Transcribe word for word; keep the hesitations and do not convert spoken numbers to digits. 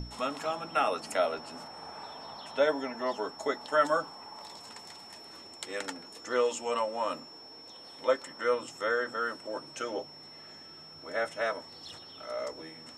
Uncommon Knowledge College. And today we're going to go over a quick primer in Drills one oh one. Electric drill is a very, very important tool. We have to have them. Uh, we